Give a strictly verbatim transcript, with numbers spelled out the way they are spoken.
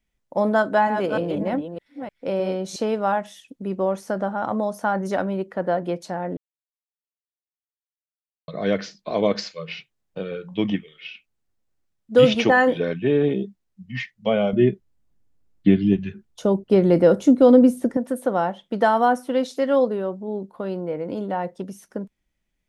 Onda ben de eminim. Ee, şey var, bir borsa daha ama o sadece Amerika'da geçerli. Ajax, Avax var. E, Dogi var. Diş çok Doge'den güzeldi. Düş bayağı bir geriledi. çok geriledi. O- Çünkü onun bir sıkıntısı var. Bir dava süreçleri oluyor bu coinlerin. İllaki bir sıkıntı.